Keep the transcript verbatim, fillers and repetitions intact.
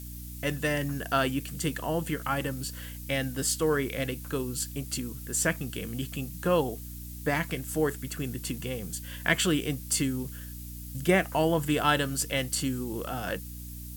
and then uh, you can take all of your items and the story, and it goes into the second game, and you can go back and forth between the two games. Actually, in, to get all of the items and to uh,